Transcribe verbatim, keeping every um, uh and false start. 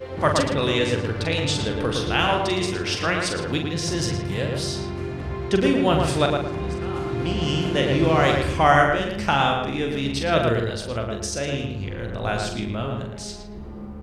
particularly as it pertains to their personalities, their strengths, their weaknesses, and gifts. To be one flesh does not mean that you are a carbon copy of each other, and that's what I've been saying here in the last few moments.